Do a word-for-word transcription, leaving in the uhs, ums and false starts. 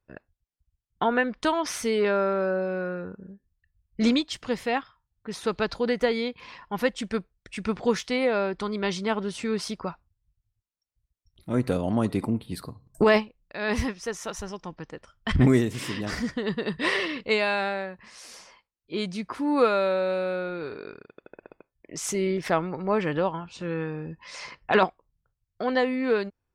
En même temps, c'est... Euh... Limite, je préfère que ce soit pas trop détaillé. En fait, tu peux, tu peux projeter euh, ton imaginaire dessus aussi, quoi. Ah oui, t'as vraiment été conquise, quoi. Ouais, euh, ça, ça, ça s'entend peut-être. Oui, c'est bien. et, euh... Et du coup... Euh... C'est... Enfin, moi, j'adore. Hein. Je... Alors, on a eu... Euh...